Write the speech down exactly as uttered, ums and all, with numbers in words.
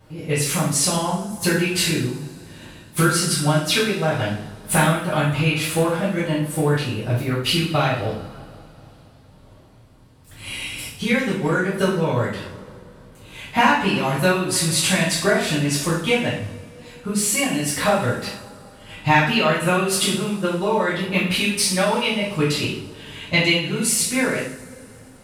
is from Psalm thirty-two, verses one through eleven, found on page four hundred forty of your Pew Bible. Hear the word of the Lord. Happy are those whose transgression is forgiven, whose sin is covered. Happy are those to whom the Lord imputes no iniquity, and in whose spirit